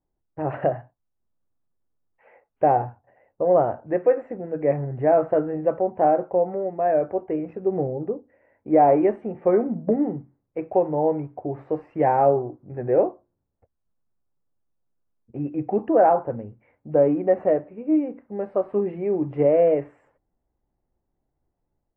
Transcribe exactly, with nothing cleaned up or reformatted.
Tá, tá. Vamos lá. Depois da Segunda Guerra Mundial, os Estados Unidos apontaram como a maior potência do mundo. E aí, assim, foi um boom econômico, social, entendeu? E, e cultural também. Daí, nessa época, que que começou a surgir o jazz.